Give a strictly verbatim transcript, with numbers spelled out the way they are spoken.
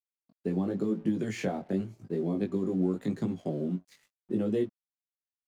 They wanna go do their shopping, they want to go to work and come home. You know, they